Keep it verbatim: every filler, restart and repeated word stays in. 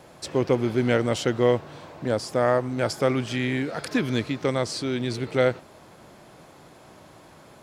Sportowy wymiar naszego miasta, miasta ludzi aktywnych i to nas niezwykle